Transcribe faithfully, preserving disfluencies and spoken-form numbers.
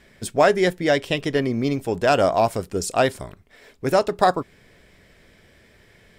is why the F B I can't get any meaningful data off of this iPhone. Without the proper